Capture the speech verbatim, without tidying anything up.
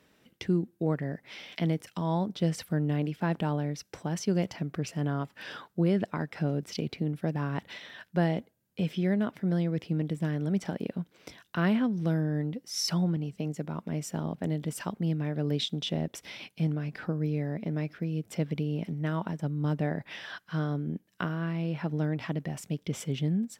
to order. And it's all just for ninety-five dollars. Plus you'll get ten percent off with our code. Stay tuned for that. But if you're not familiar with human design, let me tell you, I have learned so many things about myself, and it has helped me in my relationships, in my career, in my creativity, and now as a mother. Um, I have learned how to best make decisions